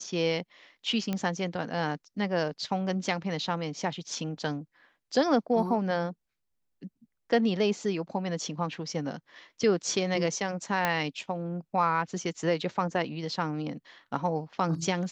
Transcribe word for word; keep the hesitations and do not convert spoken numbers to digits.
些去腥三线段呃那个葱跟姜片的上面下去清蒸，蒸了过后哦，呢，跟你类似油泼面的情况出现了，就切那个嗯香菜、葱花这些之类，就放在鱼的上面，然后放嗯姜